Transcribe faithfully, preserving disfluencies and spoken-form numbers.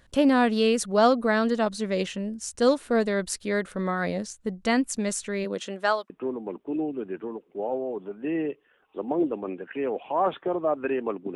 Thénardier's well-grounded observation still further obscured for Marius the dense mystery which enveloped